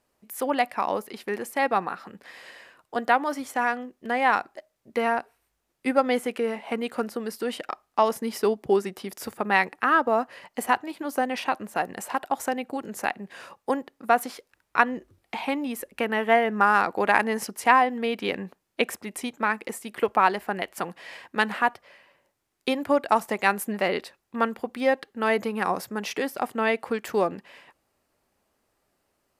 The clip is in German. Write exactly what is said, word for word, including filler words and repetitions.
Sieht so lecker aus, ich will das selber machen. Und da muss ich sagen, naja, der übermäßige Handykonsum ist durchaus nicht so positiv zu vermerken. Aber es hat nicht nur seine Schattenseiten, es hat auch seine guten Seiten. Und was ich an Handys generell mag oder an den sozialen Medien explizit mag, ist die globale Vernetzung. Man hat Input aus der ganzen Welt. Man probiert neue Dinge aus. Man stößt auf neue Kulturen.